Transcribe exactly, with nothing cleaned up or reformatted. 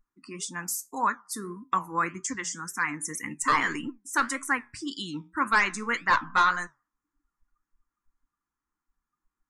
education and sport to avoid the traditional sciences entirely, subjects like P E provide you with that balance